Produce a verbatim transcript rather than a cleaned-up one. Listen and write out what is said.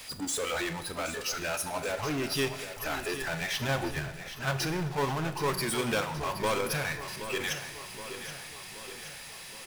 گوسالهای متولد شده از مادرهایی که تحت تنش نبودند. همچنین هورمون کورتیزول در آنها بالاتره که